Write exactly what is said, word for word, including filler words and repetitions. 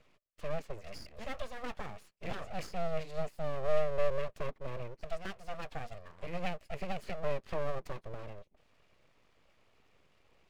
Felicity. You don't deserve my purse. No, actually, it's just a way to not talk about him. He does not deserve my purse anymore. If you got, if you got something more cool, we'll talk about him.